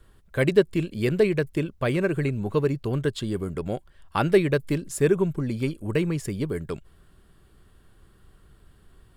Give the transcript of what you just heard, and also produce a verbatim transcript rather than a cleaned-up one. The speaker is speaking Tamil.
கடிதத்தில் எந்த இடத்தில் பயனர்களின் முகவரி தோன்றச் செய்ய வேண்டுமோ அந்த இடத்தில் செருகும் புள்ளியை உடைமை செய்ய வேண்டும்.